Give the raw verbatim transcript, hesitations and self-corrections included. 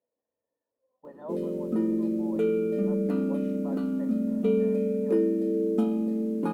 When Elvin was a little boy, he loved to watch Bud Spencer and Terence Hill.